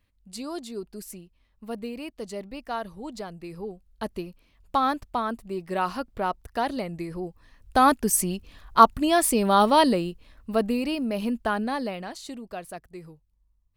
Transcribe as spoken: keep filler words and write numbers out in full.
ਜਿਉਂ ਜਿਉਂ ਤੁਸੀਂ ਵਧੇਰੇ ਤਜਰਬੇਕਾਰ ਹੋ ਜਾਂਦੇ ਹੋ ਅਤੇ ਭਾਂਤ ਭਾਂਤ ਦੇ ਗ੍ਰਾਹਕ ਪ੍ਰਾਪਤ ਕਰ ਲੈਂਦੇ ਹੋ, ਤਾਂ ਤੁਸੀਂ ਆਪਣੀਆਂ ਸੇਵਾਵਾਂ ਲਈ ਵਧੇਰੇ ਮਿਹਨਤਾਨਾ ਲੈਣਾ ਸ਼ੁਰੂ ਕਰ ਸਕਦੇ ਹੋ।